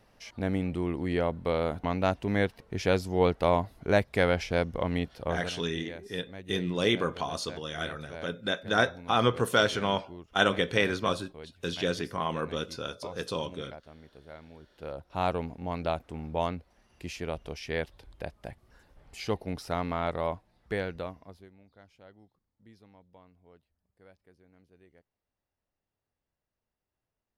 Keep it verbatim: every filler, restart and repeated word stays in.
nem indul újabb mandátumért, és ez volt a legkevesebb, amit az Actually, in, in labor possibly, I don't know, but that, that I'm a professional, I don't get paid as much as Jesse Palmer, but uh, it's, it's all good. Amit az elmúlt három mandátumban kisiratosért tettek. Sokunk számára példa az ő munkásságuk, bízom abban, hogy a következő nemzedékek